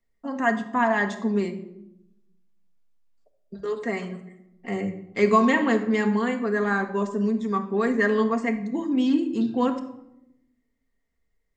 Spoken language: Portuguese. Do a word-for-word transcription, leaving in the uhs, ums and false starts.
Vontade de parar de comer. Não tem. É, é igual minha mãe. Minha mãe, quando ela gosta muito de uma coisa, ela não consegue dormir enquanto